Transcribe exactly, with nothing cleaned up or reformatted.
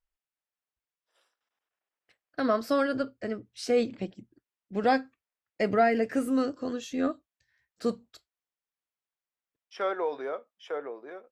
Tamam, sonra da hani şey, peki Burak Ebra'yla kız mı konuşuyor? Tut. Şöyle oluyor, şöyle oluyor.